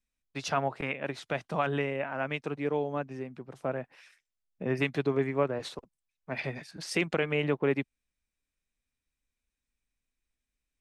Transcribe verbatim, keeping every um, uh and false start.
diciamo che rispetto alle, alla metro di Roma, ad esempio, per fare l'esempio dove vivo adesso, è sempre meglio quelle di